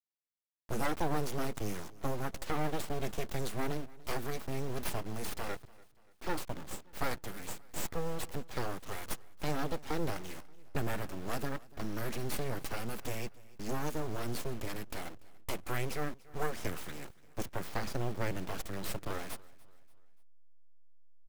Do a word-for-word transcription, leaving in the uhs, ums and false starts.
Without the ones like you, who worked tirelessly to keep things running, everything would suddenly stop. Hospitals, factories, schools, and power plants, they all depend on you. No matter the weather, emergency, or time of day, you're the ones who get it done. At Grainger, we're here for you, with professional-grade industrial supplies.